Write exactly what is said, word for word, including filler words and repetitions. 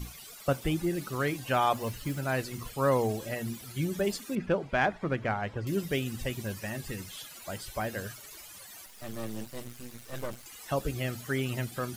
but they did a great job of humanizing Crow, and you basically felt bad for the guy because he was being taken advantage by Spider. And then, and then he ended up helping him, freeing him from